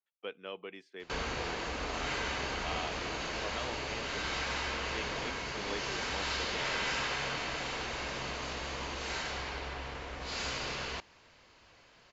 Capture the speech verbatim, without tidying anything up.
but nobody's favorite player uh, is Carmelo Anthony being linked to the Lakers once again.